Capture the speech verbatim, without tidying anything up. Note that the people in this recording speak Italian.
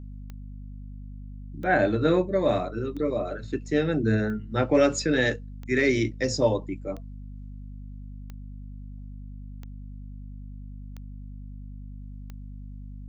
Bello, devo provare, devo provare. Effettivamente è una colazione direi esotica.